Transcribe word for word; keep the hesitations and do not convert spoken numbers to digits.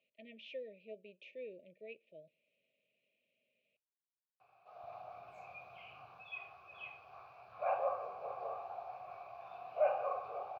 and I'm sure he'll be true and grateful.